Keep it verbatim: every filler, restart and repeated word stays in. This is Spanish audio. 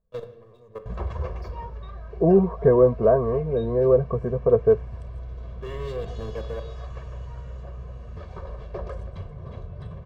Uf, qué buen plan, ¿eh? Ahí hay buenas cositas para hacer. Sí, me encantará.